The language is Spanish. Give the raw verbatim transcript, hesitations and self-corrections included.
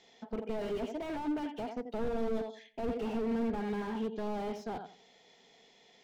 porque debería ser el hombre el que hace todo, el que es el manda más y todo eso.